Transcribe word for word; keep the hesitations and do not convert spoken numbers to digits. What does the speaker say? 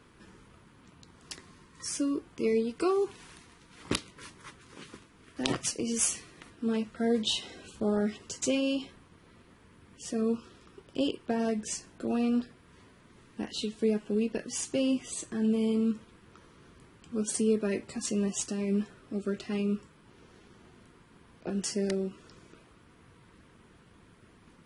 So there you go. That is my purge for today. So eight bags going. That should free up a wee bit of space, and then we'll see about cutting this down over time until